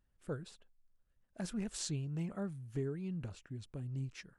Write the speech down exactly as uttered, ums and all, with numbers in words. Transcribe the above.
First, as we have seen, they are very industrious by nature.